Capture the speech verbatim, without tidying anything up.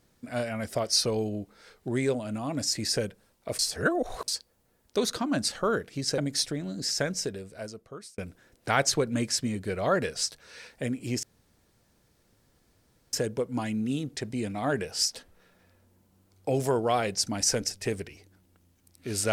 and I thought so real and honest. He said, of course. Those comments hurt. He said, I'm extremely sensitive as a person. That's what makes me a good artist. And he said, but my need to be an artist overrides my sensitivity. Is that